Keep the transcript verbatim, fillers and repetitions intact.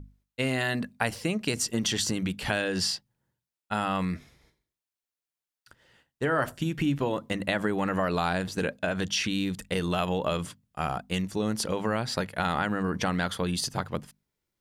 And I think it's interesting because um, there are a few people in every one of our lives that have achieved a level of uh, influence over us. Like uh, I remember John Maxwell used to talk about the